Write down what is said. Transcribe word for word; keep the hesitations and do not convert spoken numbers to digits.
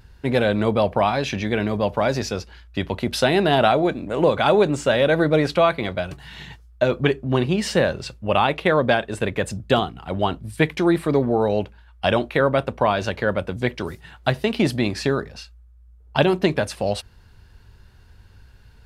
to get a Nobel Prize? Should you get a Nobel Prize? He says, people keep saying that. I wouldn't. Look, I wouldn't say it. Everybody's talking about it. Uh, but when he says, what I care about is that it gets done. I want victory for the world. I don't care about the prize. I care about the victory. I think he's being serious. I don't think that's false.